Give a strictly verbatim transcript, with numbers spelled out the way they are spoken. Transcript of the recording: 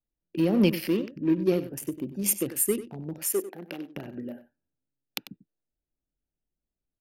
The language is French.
Et en effet, le lièvre s'était dispersé en morceaux impalpables.